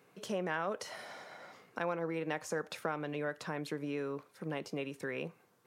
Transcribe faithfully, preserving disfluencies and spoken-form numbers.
came out, I want to read an excerpt from a New York Times review from nineteen eighty-three.